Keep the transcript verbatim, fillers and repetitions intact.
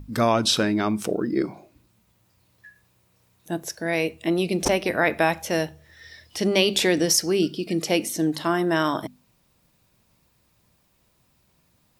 God saying, I'm for you. That's great. And you can take it right back to, to nature this week. You can take some time out